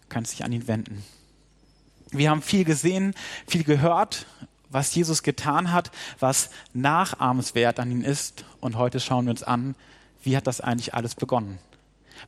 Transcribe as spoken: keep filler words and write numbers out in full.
Du kannst dich an ihn wenden. Wir haben viel gesehen, viel gehört, was Jesus getan hat, was nachahmenswert an ihn ist. Und heute schauen wir uns an, wie hat das eigentlich alles begonnen?